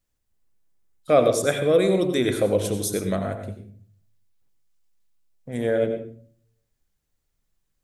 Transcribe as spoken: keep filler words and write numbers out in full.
خلص احضري وردي لي خبر شو بصير معك. يا